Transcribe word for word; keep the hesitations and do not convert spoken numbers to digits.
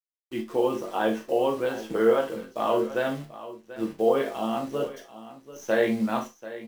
because I've always heard about them. The boy answered, saying nothing.